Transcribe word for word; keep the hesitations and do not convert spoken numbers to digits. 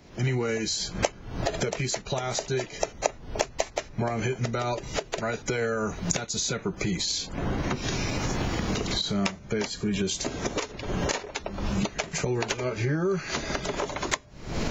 Anyways, that piece of plastic where I'm hitting about right there, that's a separate piece. So basically just get your controllers out here.